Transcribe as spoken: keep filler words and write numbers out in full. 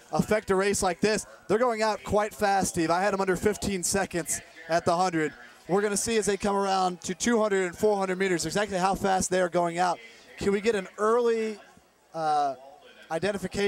affect a race like this. They're going out quite fast, Steve. I had them under fifteen seconds at the one hundred. We're going to see as they come around to two hundred and four hundred meters exactly how fast they are going out. Can we get an early uh, identification